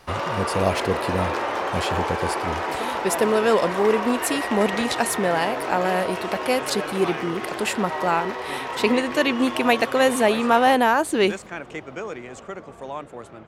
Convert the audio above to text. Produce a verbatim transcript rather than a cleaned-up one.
necelá čtvrtina našeho katastru. Vy jste mluvil o dvou rybnících, Mordýř a Smilek, ale je tu také třetí rybník, a to Šmatlán. Všechny tyto rybníky mají takové zajímavé názvy.